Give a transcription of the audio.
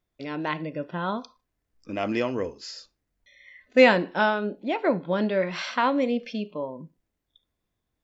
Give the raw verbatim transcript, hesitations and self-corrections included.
I'm Magna Gopal. And I'm Leon Rose. Leon, um, you ever wonder how many people